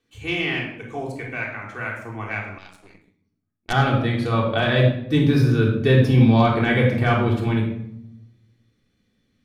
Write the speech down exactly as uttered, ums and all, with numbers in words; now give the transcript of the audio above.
can the Colts get back on track from what happened last week? I don't think so. I think this is a dead team walk, and I got the Cowboys twenty.